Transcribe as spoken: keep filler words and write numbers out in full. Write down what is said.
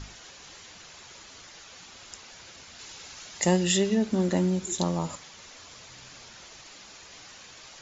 как живет магомед салах.